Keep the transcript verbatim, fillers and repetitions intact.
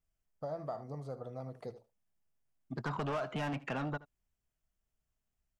فاهم، بعمل لهم زي برنامج كده. بتاخد وقت يعني الكلام ده؟